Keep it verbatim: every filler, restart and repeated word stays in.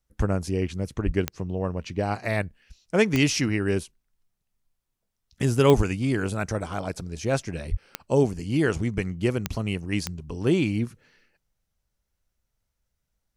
pronunciation. That's pretty good from Lauren, what you got. And I think the issue here is, is that over the years, and I tried to highlight some of this yesterday, over the years, we've been given plenty of reason to believe